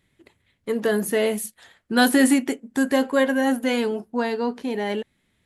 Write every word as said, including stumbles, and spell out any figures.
Entonces, no sé si te- tú te acuerdas de un juego que era de